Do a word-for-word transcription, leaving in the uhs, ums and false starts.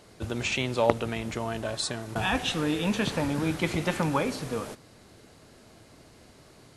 The machine's all domain joined, I assume. Actually, interestingly, we give you different ways to do it.